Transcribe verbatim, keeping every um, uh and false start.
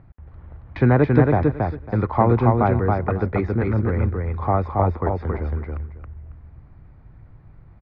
Genetic, Genetic defects, defects in the collagen, the collagen fibers, fibers of the basement, of the basement membrane, membrane cause Alport syndrome. syndrome.